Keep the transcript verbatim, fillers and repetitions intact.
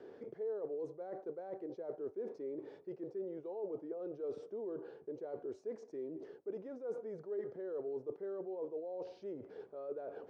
parables back to back in chapter fifteen. He continues on with the unjust steward in chapter sixteen. But he gives us these great parables, the parable of the lost sheep uh, that